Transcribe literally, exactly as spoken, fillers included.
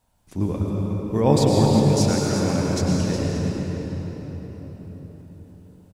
Flua. We're also working with Sacramento S D K.